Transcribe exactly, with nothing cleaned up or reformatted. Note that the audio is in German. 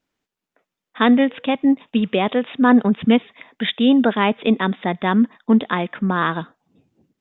Handelsketten wie Bertelsmann und Smith bestehen bereits in Amsterdam und Alkmaar.